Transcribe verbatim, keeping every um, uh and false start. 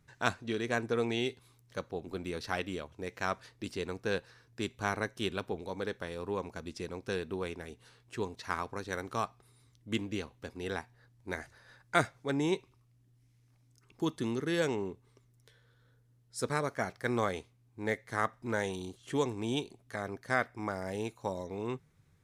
อ่ะอยู่ด้วยกันตรงนี้กับผมคนเดียวชายเดียวนะครับดีเจน้องเตอร์ติดภารกิจแล้วผมก็ไม่ได้ไปร่วมกับดีเจน้องเตอร์ด้วยในช่วงเช้าเพราะฉะนั้นก็บินเดี่ยวแบบนี้แหละนะอ่ะวันนี้พูดถึงเรื่องสภาพอากาศกันหน่อยนะครับในช่วงนี้การคาดหมายของ